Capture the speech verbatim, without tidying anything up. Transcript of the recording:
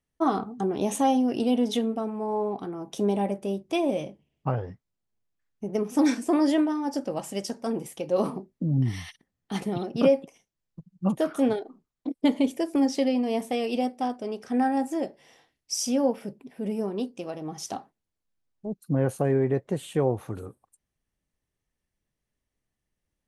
まあ、あの、野菜を入れる順番も、あの、決められていて、はい。ででもその、その順番はちょっと忘れちゃったんですけど、うん。あの、入れ、一つの一つの種類の野菜を入れた後に必ず塩をふ振るようにって言われました。一つの野菜を入れて塩を振る。